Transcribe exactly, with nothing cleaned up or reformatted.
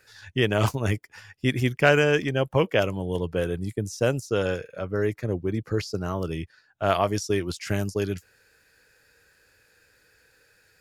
you know, like he'd, he'd kind of, you know, poke at him a little bit, and you can sense a, a very kind of witty personality. Uh, obviously it was translated